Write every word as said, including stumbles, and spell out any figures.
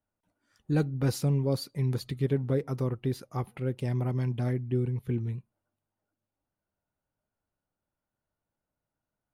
Luc Besson was investigated by authorities after a cameraman died during filming.